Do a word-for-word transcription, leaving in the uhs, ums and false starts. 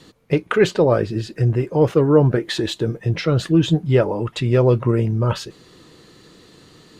It crystallizes in the orthorhombic system in translucent yellow to yellow-green masses.